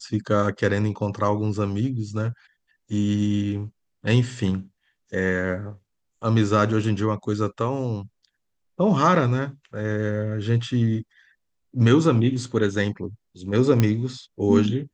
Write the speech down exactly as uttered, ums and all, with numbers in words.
fica querendo encontrar alguns amigos, né? E, enfim, é, amizade hoje em dia é uma coisa tão, tão rara, né? É, a gente, meus amigos, por exemplo, os meus amigos Hum. hoje